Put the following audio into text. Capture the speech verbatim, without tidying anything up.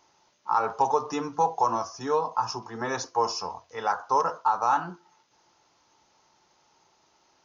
Al poco tiempo conoció a su primer esposo, el actor Adán